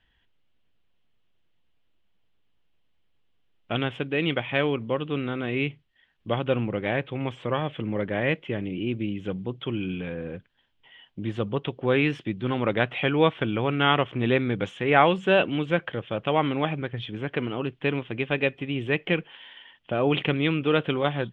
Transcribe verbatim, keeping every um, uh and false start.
انا صدقني بحاول برضو ان انا ايه بحضر مراجعات. هم الصراحة في المراجعات يعني ايه بيظبطوا ال بيظبطوا كويس، بيدونا مراجعات حلوة في اللي هو نعرف نلم، بس هي عاوزة مذاكرة. فطبعا من واحد ما كانش بيذاكر من اول الترم، فجه فجأة ابتدي يذاكر في اول كام يوم دولت الواحد.